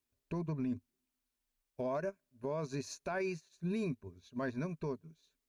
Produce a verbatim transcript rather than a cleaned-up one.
todo limpo. Ora, vós estáis limpos, mas não todos.